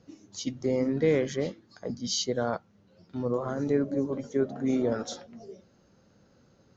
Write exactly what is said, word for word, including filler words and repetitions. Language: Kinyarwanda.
kidendeje agishyira mu ruhande rw'iburyo rw'iyo nzu